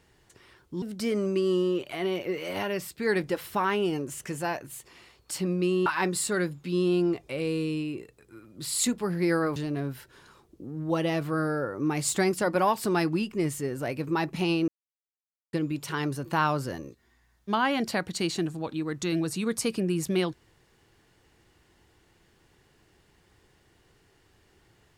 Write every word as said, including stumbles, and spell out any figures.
lived in me, and it, it had a spirit of defiance, because that's, to me, I'm sort of being a superhero version of whatever my strengths are, but also my weaknesses. Like if my pain is going to be times a thousand. My interpretation of what you were doing was you were taking these male